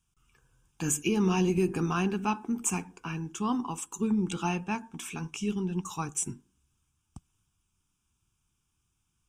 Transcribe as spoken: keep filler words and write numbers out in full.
Das ehemalige Gemeindewappen zeigt einen Turm auf grünem Dreiberg mit flankierenden Kreuzen.